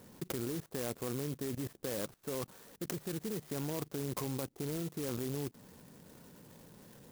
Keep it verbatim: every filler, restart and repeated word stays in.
che l'Est è attualmente disperso e che si ritiene sia morto in combattimenti avvenuti